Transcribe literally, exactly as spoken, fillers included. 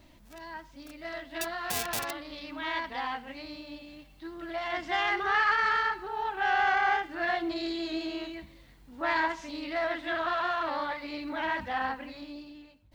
Voici le joli mois d'avril, tous les aimants vont revenir. Voici le joli mois d'avril.